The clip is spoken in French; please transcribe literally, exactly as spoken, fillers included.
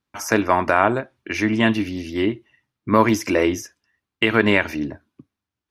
Marcel Vandal, Julien Duvivier, Maurice Gleize et René Hervil.